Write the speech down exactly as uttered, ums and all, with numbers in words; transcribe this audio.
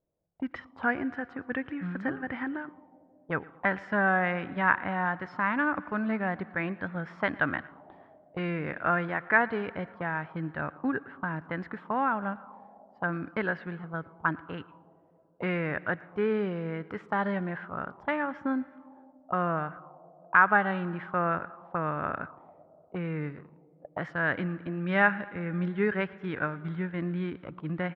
dit tøjinitiativ. Vil du ikke lige mm. fortælle, hvad det handler om? Jo, altså jeg er designer og grundlægger af det brand, der hedder Sandermand. Øh, og jeg gør det, at jeg henter uld fra danske fåreavlere, som ellers ville have været brændt af. Øh, og det, det startede jeg med for tre år siden, og arbejder egentlig for, for øh, altså en, en mere øh, miljørigtig og miljøvenlig agenda